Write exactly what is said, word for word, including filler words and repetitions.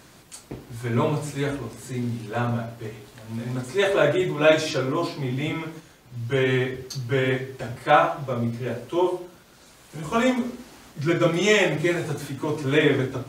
ולא מצליח להוציא מילה מהפה. אני מצליח להגיד אולי שלוש מילים בדקה במקרה הטוב. אתם יכולים לדמיין, כן, את הדפיקות לב, את